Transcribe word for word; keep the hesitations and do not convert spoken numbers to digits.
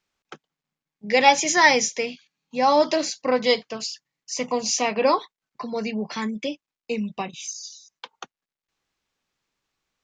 Gracias a este y a otros proyectos se consagró como dibujante en París.